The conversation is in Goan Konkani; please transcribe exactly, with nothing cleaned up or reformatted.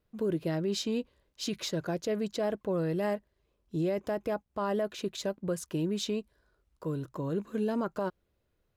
भुरग्यांविशीं शिक्षकाचे विचार पळयल्यार येता त्या पालक शिक्षक बसकेविशीं कलकल भरला म्हाका.